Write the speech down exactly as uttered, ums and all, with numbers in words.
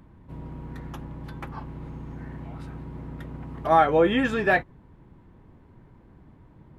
All right, well, usually that